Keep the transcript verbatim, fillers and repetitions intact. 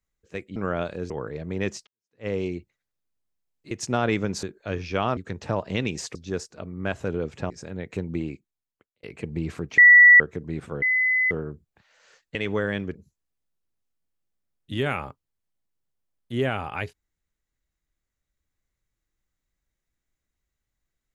the genre is story. I mean, it's a, it's not even a genre. You can tell any story, just a method of telling, and it can be, it could be for, or it could be for, or anywhere in between. Yeah. Yeah. I